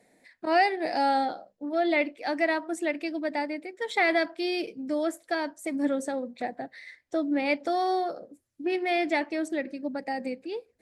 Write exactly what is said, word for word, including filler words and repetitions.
और अ, वो लड़के अगर आप उस लड़के को बता देते तो शायद आपकी दोस्त का आपसे भरोसा उठ जाता। तो मैं तो भी मैं जाके उस लड़के को बता देती।